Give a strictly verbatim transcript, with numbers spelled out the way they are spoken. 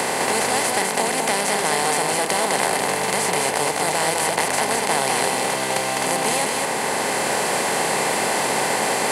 With less than forty thousand miles on the odometer, this vehicle provides excellent value. The B M W